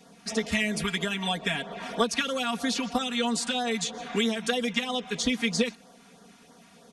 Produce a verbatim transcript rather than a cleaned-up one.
hands with a game like that. Let's go to our official party on stage. We have David Gallop, the Chief Executive.